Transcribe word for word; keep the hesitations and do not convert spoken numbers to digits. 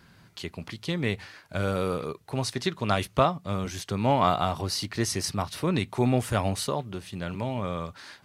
qui est compliqué, mais euh, comment se fait-il qu'on n'arrive pas euh, justement à, à recycler ces smartphones et comment faire en sorte de finalement euh,